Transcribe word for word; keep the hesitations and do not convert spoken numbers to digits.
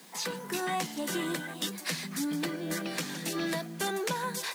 친구의 얘기 음, 나쁜 맘